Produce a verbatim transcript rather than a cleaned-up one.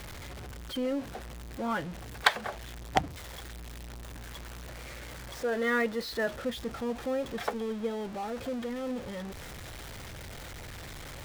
two, one. So now I just uh, push the call point, this little yellow bar came down, and